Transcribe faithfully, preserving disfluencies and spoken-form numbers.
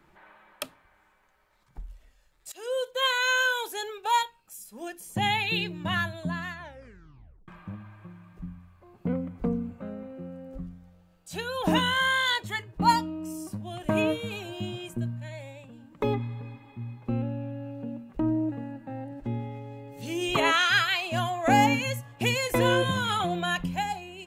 Two thousand bucks would save my life. Two hundred bucks would ease the pain. The I R S is on my case.